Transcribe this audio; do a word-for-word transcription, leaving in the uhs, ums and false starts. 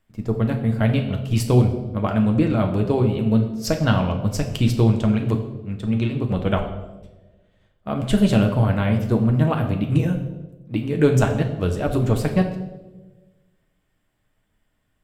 Thì tôi có nhắc đến khái niệm là keystone, mà bạn ấy muốn biết là với tôi những cuốn sách nào là cuốn sách keystone trong lĩnh vực trong những cái lĩnh vực mà tôi đọc. À, trước khi trả lời câu hỏi này thì tôi muốn nhắc lại về định nghĩa, định nghĩa đơn giản nhất và dễ áp dụng cho sách nhất.